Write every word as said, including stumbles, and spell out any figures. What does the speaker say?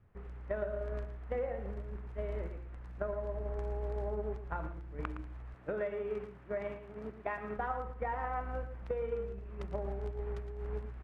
Just insist no comfrey, late drinks and thou shalt be whole.